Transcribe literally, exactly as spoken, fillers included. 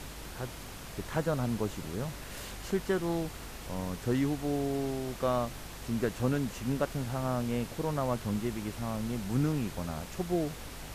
타, 타전한 것이고요. 실제로 어, 저희 후보가 그러니까 저는 지금 같은 상황에 코로나와 경제위기 상황에 무능이거나 초보